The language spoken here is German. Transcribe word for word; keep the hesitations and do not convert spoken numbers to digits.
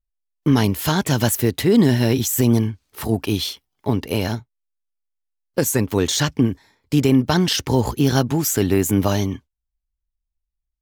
»Mein Vater, was für Töne hör ich singen?« frug ich, und er: »Es sind wohl Schatten, die den Bannspruch ihrer Buße lösen wollen.«